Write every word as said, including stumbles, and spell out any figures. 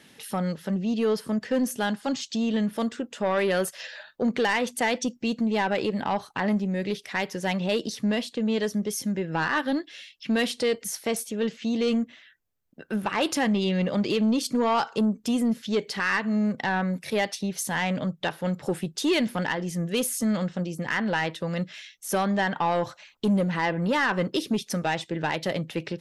von, von Videos, von Künstlern, von Stilen, von Tutorials. Und gleichzeitig bieten wir aber eben auch allen die Möglichkeit zu sagen, hey, ich möchte mir das ein bisschen bewahren. Ich möchte das Festival-Feeling weiternehmen und eben nicht nur in diesen vier Tagen ähm, kreativ sein und davon profitieren, von all diesem Wissen und von diesen Anleitungen, sondern auch in einem halben Jahr, wenn ich mich zum Beispiel weiterentwickle,